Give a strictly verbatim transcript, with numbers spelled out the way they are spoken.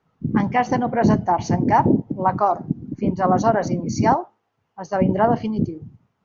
En cas de no presentar-se'n cap, l'acord, fins aleshores inicial, esdevindrà definitiu.